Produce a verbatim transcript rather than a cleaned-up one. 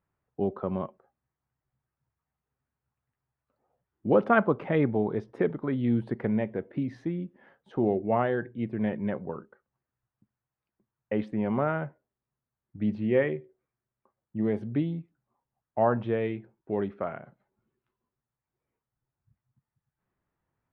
will come up. What type of cable is typically used to connect a P C to a wired Ethernet network? H D M I, V G A, U S B, R J forty-five.